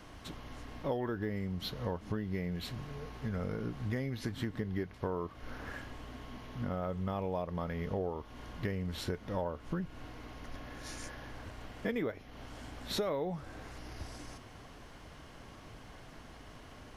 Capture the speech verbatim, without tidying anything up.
older games or free games, you know, games that you can get for uh, not a lot of money, or games that are free. Anyway, so